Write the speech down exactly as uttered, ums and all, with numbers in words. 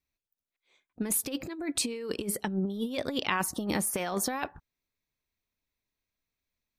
Mistake number two is immediately asking a sales rep